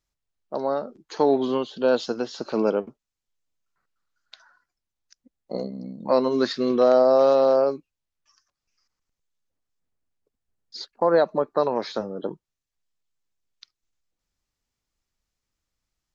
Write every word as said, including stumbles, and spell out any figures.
Ama çok uzun sürerse de sıkılırım. Hmm, Onun dışında spor yapmaktan hoşlanırım.